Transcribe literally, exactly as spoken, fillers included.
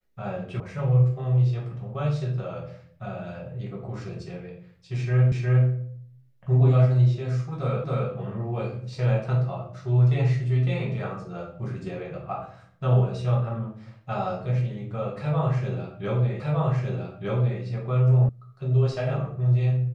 呃，就生活中一些不同关系的呃一个故事的结尾。其实，其实如果要是一些书的的，我们如果先来探讨书、电视剧、电影这样子的故事结尾的话，那我希望他们啊、更是一个开放式的，留给开放式的，留给一些观众更多遐想的空间。